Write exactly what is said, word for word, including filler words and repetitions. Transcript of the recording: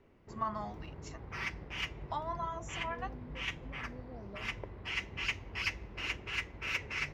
uzman olduğu için. Ondan sonra